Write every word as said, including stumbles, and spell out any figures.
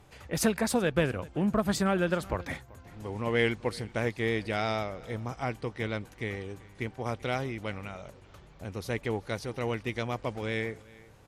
Es el caso de Pedro, un profesional del transporte. Uno ve el porcentaje que ya es más alto que, la, que tiempos atrás y bueno, nada. Entonces hay que buscarse otra vueltica más para poder